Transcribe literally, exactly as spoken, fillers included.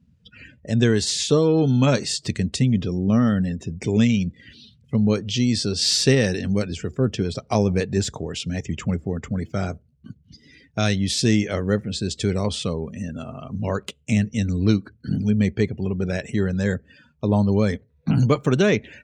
And there is so much to continue to learn and to glean from what Jesus said and what is referred to as the Olivet Discourse, Matthew twenty-four and twenty-five. Uh, you see uh, references to it also in uh, Mark and in Luke. We may pick up a little bit of that here and there along the way. But for today,